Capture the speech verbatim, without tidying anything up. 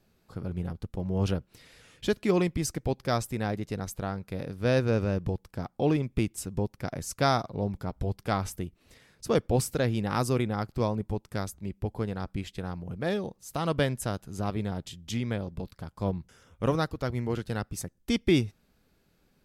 Veľmi nám to pomôže. Všetky olympijské podcasty nájdete na stránke w w w bodka olympic bodka es ka lomka podcasty. Svoje postrehy, názory na aktuálny podcast mi pokojne napíšte na môj mail stanobencat zavináč gmail bodka com. Rovnako tak mi môžete napísať tipy